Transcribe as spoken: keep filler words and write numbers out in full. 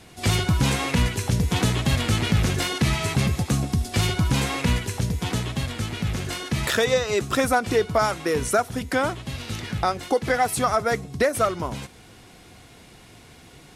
Créé et présenté par des Africains en coopération avec des Allemands.